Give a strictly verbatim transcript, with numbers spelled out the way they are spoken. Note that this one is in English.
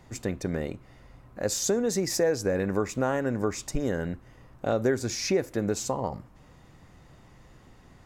interesting to me. As soon as he says that in verse nine and verse ten, uh, there's a shift in the psalm.